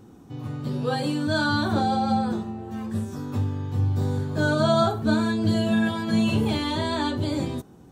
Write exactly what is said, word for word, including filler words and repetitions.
and what you lost. Oh, thunder only happens